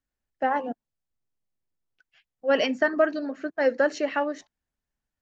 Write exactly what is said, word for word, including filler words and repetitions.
فعلا. هو الانسان برضو المفروض ما يفضلش يحوش